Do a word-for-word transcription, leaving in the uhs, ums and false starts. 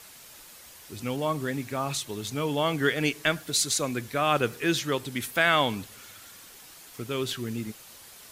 There's no longer any gospel. There's no longer any emphasis on the God of Israel to be found for those who are needing